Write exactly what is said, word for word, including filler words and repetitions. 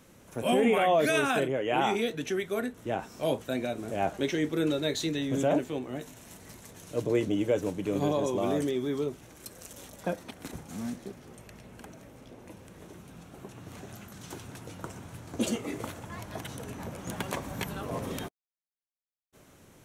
For thirty dollars, oh my God. Here. Yeah. Were you here? Did you record it? Yeah. Oh, thank God, man. Yeah. Make sure you put in the next scene that you're going to film, all right? Oh, believe me, you guys won't be doing oh, this long. Oh, believe me, we will. Cut. All right, good.